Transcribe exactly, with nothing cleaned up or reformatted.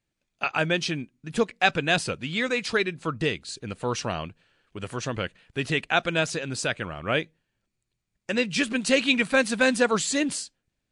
I mentioned they took Epinesa. The year they traded for Diggs in the first round, with the first-round pick, they take Epinesa in the second round, right? And they've just been taking defensive ends ever since.